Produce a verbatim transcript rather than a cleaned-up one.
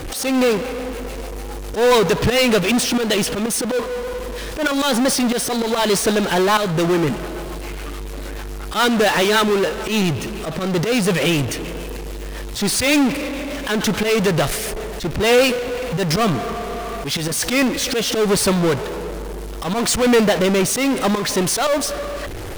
singing, or the playing of instrument that is permissible, then Allah's Messenger sallallahu alaihi wasallam allowed the women on the Ayamul Eid, upon the days of Eid, to sing and to play the daf, to play the drum, which is a skin stretched over some wood. Amongst women that they may sing amongst themselves,